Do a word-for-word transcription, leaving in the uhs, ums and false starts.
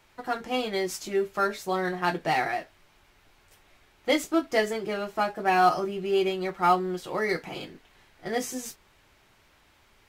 overcome pain is to first learn how to bear it. This book doesn't give a fuck about alleviating your problems or your pain. And this is